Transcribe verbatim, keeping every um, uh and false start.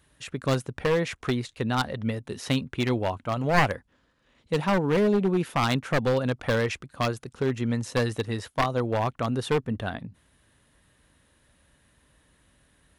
because the parish priest could not admit that Saint Peter walked on water. Yet how rarely do we find trouble in a parish because the clergyman says that his father walked on the Serpentine?